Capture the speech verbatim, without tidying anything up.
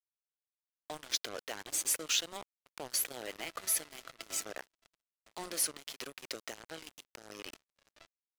Ono što danas slušamo poslao je neko sa nekog izvora. Onda su neki drugi dodavali i bojili.